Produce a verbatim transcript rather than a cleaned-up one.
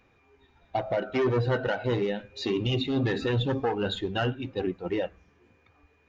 A partir de esa tragedia se inicia un descenso poblacional y territorial.